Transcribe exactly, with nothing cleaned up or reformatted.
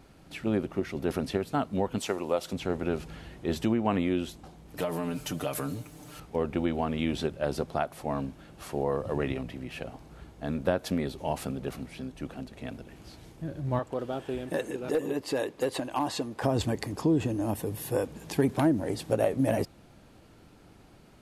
It's really the crucial difference here. It's not more conservative, less conservative. Is do we want to use government to govern, or do we want to use it as a platform for a radio and T V show? And that, to me, is often the difference between the two kinds of candidates. Mark, what about the impact uh, of that? That's, a, that's an awesome cosmic conclusion off of uh, three primaries, but I mean, I